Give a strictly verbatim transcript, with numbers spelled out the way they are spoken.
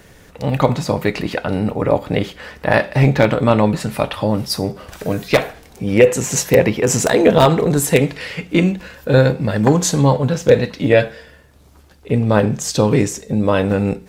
kommt es auch wirklich an oder auch nicht. Da hängt halt immer noch ein bisschen Vertrauen zu. Und ja, jetzt ist es fertig. Es ist eingerahmt und es hängt in äh, meinem Wohnzimmer und das werdet ihr in meinen Stories, in meinen